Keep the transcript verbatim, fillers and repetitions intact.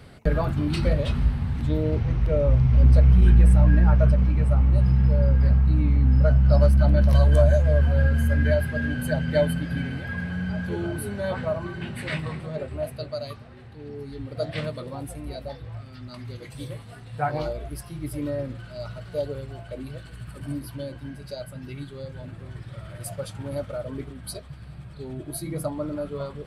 खैरगांव चुंगी पे है, जो एक चक्की के सामने, आटा चक्की के सामने एक व्यक्ति मृत अवस्था में पड़ा हुआ है और संदेहास्पद रूप से हत्या उसकी की गई है। तो उसी में प्रारंभिक रूप से हम लोग जो है घटनास्थल पर आए थे। तो ये मृतक जो है भगवान सिंह यादव नाम के व्यक्ति है और इसकी किसी ने हत्या जो है वो करी है। अभी इसमें तीन से चार संदेही जो है वो हमको स्पष्ट हुए हैं प्रारंभिक रूप से। तो उसी के संबंध में जो है वो